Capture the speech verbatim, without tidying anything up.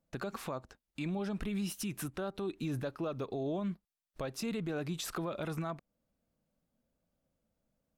Это как факт. И можем привести цитату из доклада ООН «Потеря биологического разнообразия».